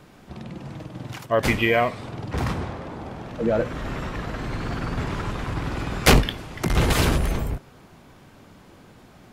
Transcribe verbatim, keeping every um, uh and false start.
R P G out. I got it.